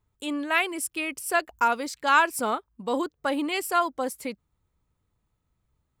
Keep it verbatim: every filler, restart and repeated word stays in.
Inline स्केट्सक आविष्कारसँ बहुत पहिनेसँ उपस्थित।